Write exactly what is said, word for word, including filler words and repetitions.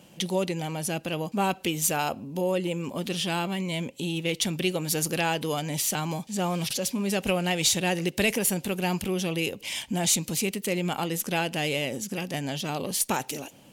Godinama zapravo vapi za boljim održavanjem i većom brigom za zgradu, a ne samo za ono što smo mi zapravo najviše radili. Prekrasan program pružali našim posjetiteljima, ali zgrada je, zgrada je nažalost patila.